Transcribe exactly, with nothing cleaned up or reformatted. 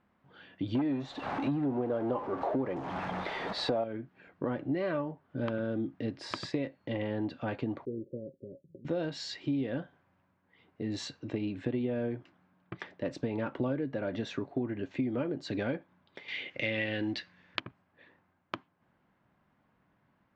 used even when I'm not recording. So right now um, it's set, and I can point out that this here is the video that's being uploaded that I just recorded a few moments ago, and